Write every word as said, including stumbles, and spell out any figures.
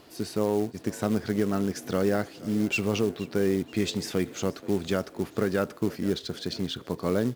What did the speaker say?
Są w tych samych regionalnych strojach i przywożą tutaj pieśni swoich przodków, dziadków, pradziadków i jeszcze wcześniejszych pokoleń.